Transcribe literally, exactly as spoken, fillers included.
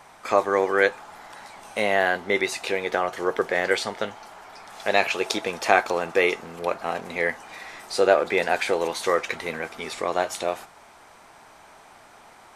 cover over it and maybe securing it down with a rubber band or something, and actually keeping tackle and bait and whatnot in here. So that would be an extra little storage container I can use for all that stuff.